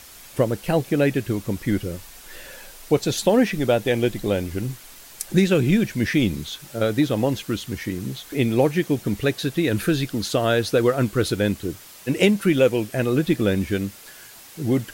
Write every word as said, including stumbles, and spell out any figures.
from a calculator to a computer. What's astonishing about the analytical engine, these are huge machines. Uh, these are monstrous machines. In logical complexity and physical size, they were unprecedented. An entry-level analytical engine would